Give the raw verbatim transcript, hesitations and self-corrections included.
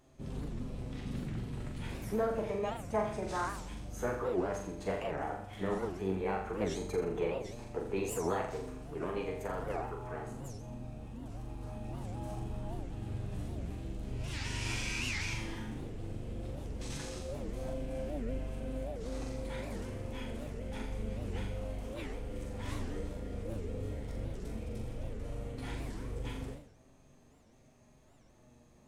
Look at the next structure drop. Circle west and check it out. Noble team, you have permission to engage, but be selective. We don't need to telegraph your presence.